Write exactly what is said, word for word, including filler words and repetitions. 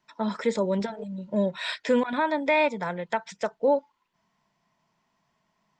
아 그래서 원장님이 어 등원하는데 이제 나를 딱 붙잡고